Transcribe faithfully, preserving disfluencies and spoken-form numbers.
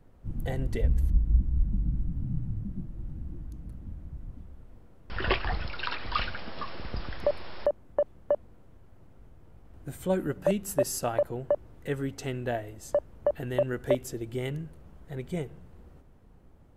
and depth. The float repeats this cycle every ten days and then repeats it again and again.